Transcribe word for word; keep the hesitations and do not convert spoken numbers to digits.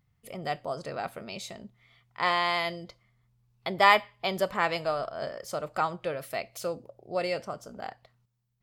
in that positive affirmation. And and that ends up having a, a sort of counter effect. So what are your thoughts on that?